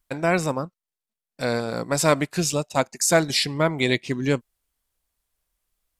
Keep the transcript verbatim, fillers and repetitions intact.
Ben de her zaman eee, mesela bir kızla taktiksel düşünmem gerekebiliyor.